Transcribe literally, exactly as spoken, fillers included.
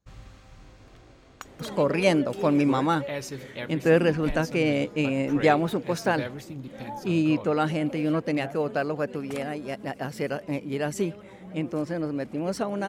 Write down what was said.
pues, corriendo con mi mamá. Entonces resulta que eh, enviamos un costal y toda la gente, yo no tenía que botar lo que tuviera y a, a hacer, eh, ir así. Entonces nos metimos a una